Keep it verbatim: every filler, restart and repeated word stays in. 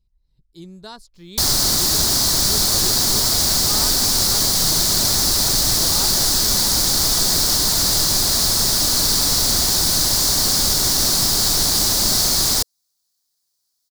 इं'दा स्ट्रीट